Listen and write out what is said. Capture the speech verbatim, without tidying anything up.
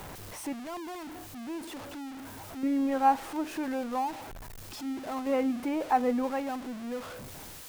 C'est bien bon, bon surtout, murmura Fauchelevent, qui, en réalité, avait l'oreille un peu dure.